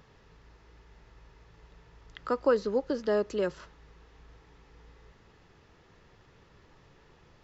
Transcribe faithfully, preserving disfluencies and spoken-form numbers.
какой звук издает лев